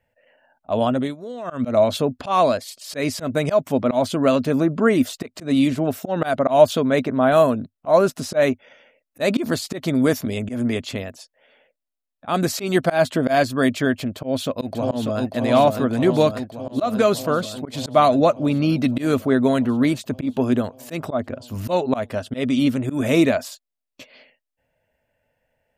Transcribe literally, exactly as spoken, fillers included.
I want to be warm, but also polished. Say something helpful, but also relatively brief. Stick to the usual format, but also make it my own. All this to say, thank you for sticking with me and giving me a chance. I'm the senior pastor of Asbury Church in Tulsa, Oklahoma, Tulsa, Oklahoma and the author of the new book, Oklahoma, Love Goes First, which is about what we need to do if we are going to reach the people who don't think like us, vote like us, maybe even who hate us.